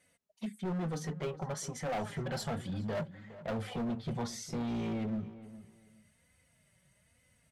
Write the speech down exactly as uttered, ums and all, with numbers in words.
Que filme você tem como assim, sei lá, o filme da sua vida? É um filme que você